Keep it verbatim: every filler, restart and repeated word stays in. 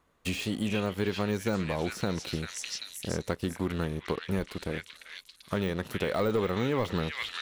Dzisiaj idę na wyrywanie zęba, ósemki. E, takiej górnej, po, nie tutaj. O nie, jednak tutaj, ale dobra, no nieważne.